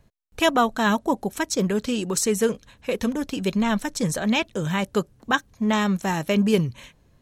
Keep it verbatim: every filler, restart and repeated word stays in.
Theo báo cáo của Cục Phát triển Đô thị Bộ Xây dựng, hệ thống đô thị Việt Nam phát triển rõ nét ở hai cực Bắc, Nam và ven biển.